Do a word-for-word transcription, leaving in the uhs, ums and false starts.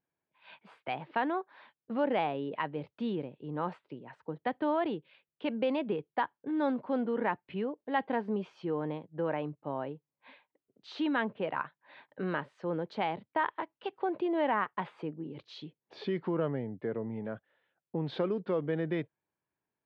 Stefano, vorrei avvertire i nostri ascoltatori che Benedetta non condurrà più la trasmissione d'ora in poi. Ci mancherà, ma sono certa che continuerà a seguirci. Sicuramente, Romina. Un saluto a Benedetta.